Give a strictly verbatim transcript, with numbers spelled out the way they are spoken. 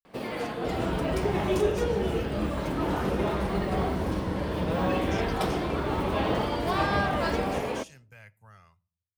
Background.